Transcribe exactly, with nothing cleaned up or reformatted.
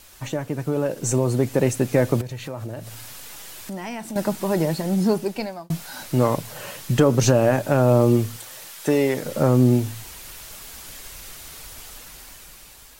Máš nějaký takovýhle zlozvyk, který jsi teďka jako vyřešila hned? Ne, já jsem jako v pohodě, žádný zlozvyky nemám. No, dobře. Um, ty... Um,